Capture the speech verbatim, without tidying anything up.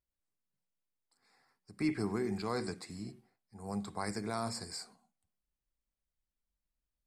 The people will enjoy the tea and want to buy the glasses.